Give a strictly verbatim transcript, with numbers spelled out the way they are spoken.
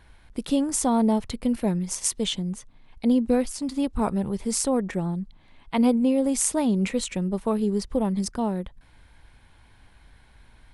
The king saw enough to confirm his suspicions, and he burst into the apartment with his sword drawn, and had nearly slain Tristram before he was put on his guard.